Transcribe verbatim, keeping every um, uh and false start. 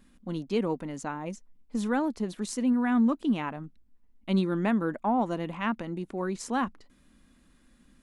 When he did open his eyes, his relatives were sitting around looking at him, and he remembered all that had happened before he slept.